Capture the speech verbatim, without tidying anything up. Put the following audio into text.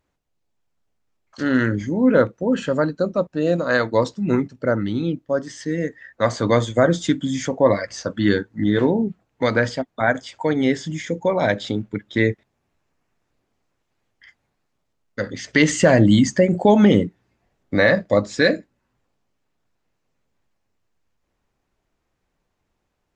Hum, jura? Poxa, vale tanto a pena. É, eu gosto muito. Pra mim, pode ser. Nossa, eu gosto de vários tipos de chocolate, sabia? E eu, modéstia à parte, conheço de chocolate, hein? Porque não, especialista em comer, né? Pode ser?